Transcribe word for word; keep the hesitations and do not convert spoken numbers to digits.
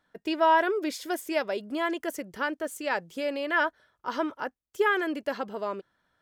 प्रतिवारं विश्वस्य वैज्ञानिकसिद्धान्तस्य अध्ययनेन अहम् अत्यानन्दितः भवामि।